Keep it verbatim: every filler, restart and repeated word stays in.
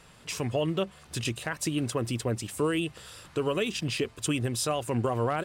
From Honda to Ducati in twenty twenty-three, the relationship between himself and brother Alex